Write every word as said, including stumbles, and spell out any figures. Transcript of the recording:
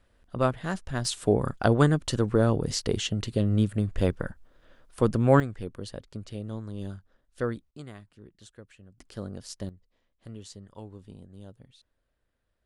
About half past four, I went up to the railway station to get an evening paper, for the morning papers had contained only a very inaccurate description of the killing of Stent, Henderson, Ogilvy, and the others.